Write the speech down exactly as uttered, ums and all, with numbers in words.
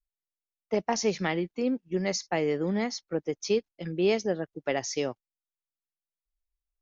Té passeig marítim i un espai de dunes protegit en vies de recuperació.